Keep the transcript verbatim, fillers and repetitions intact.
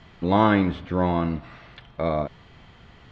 lines drawn uh,